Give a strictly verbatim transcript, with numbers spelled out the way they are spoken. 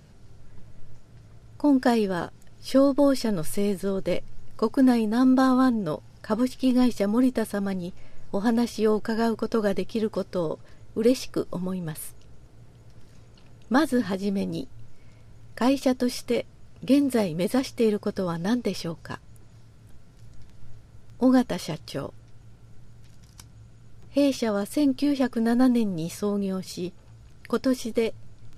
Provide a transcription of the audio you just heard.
今回は消防車の製造で国内ナンバーワンの株式会社森田様にお話を伺うことができることを嬉しく思います。まずはじめに、会社として現在目指していることは何でしょうか。尾形社長。弊社はせんきゅうひゃくななねんに創業し、今年で